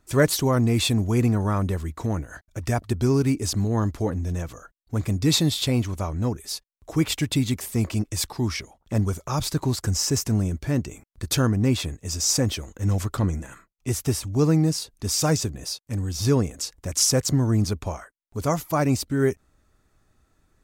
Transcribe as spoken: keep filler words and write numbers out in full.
Threats to our nation waiting around every corner. Adaptability is more important than ever. When conditions change without notice, quick strategic thinking is crucial. And with obstacles consistently impending, determination is essential in overcoming them. It's this willingness, decisiveness, and resilience that sets Marines apart. With our fighting spirit,